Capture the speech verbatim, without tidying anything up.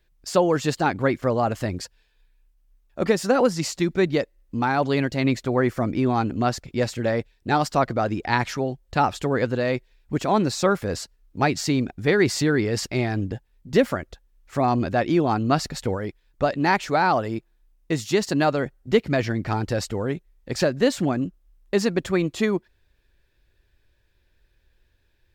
Solar's just not great for a lot of things. Okay, so that was the stupid yet mildly entertaining story from Elon Musk yesterday. Now let's talk about the actual top story of the day, which on the surface might seem very serious and different from that Elon Musk story, but in actuality is just another dick measuring contest story, except this one isn't between two